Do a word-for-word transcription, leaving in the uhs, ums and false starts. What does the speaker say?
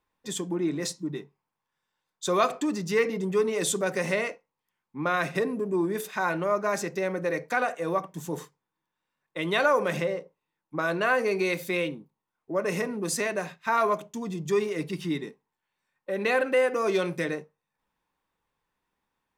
so ɓuri lesɗuɗe. So waktuji jeeɗiɗi joni e subaka he ma hendu ndu wif ha nogas e temedere kala e waktu fof. E nyalawma he ma nange nge feeñ waɗa hendu seeɗa ha waktuji joyi e kikiɗe. E nder nde ɗo yontere